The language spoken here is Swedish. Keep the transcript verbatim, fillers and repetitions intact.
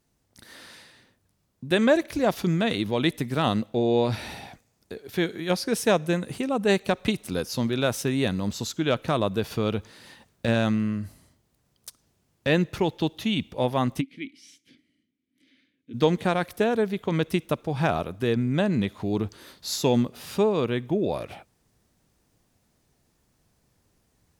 Det märkliga för mig var lite grann, och för jag skulle säga att den, hela det kapitlet som vi läser igenom, så skulle jag kalla det för um, en prototyp av antikrist. De karaktärer vi kommer titta på här, det är människor som föregår